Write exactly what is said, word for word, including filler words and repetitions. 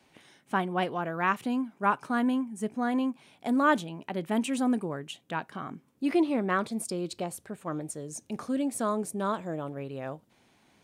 Find whitewater rafting, rock climbing, ziplining, and lodging at adventures on the gorge dot com. You can hear Mountain Stage guest performances, including songs not heard on radio,